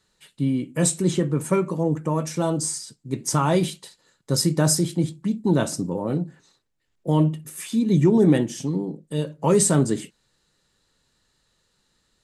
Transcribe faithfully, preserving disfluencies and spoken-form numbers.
die östliche Bevölkerung Deutschlands gezeigt, dass sie das sich nicht bieten lassen wollen. Und viele junge Menschen äh, äußern sich